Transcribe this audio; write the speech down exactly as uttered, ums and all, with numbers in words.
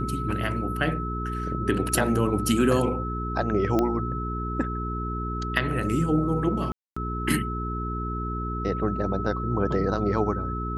Chị mình ăn một phát từ một trăm đô, một triệu đô. Anh nghỉ hưu luôn. Ăn là nghỉ hưu luôn, đúng rồi. Để luôn nhà mình thôi, cũng mười tỷ tao nghỉ hưu rồi.